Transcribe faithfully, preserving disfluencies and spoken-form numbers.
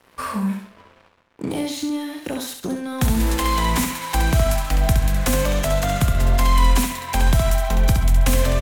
Něžně rozplynou.